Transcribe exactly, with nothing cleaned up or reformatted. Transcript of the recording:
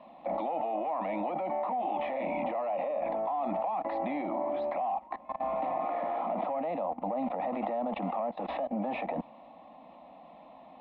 Global warming with a cool change are ahead on Fox News Talk. A tornado blamed for heavy damage in parts of Fenton, Michigan.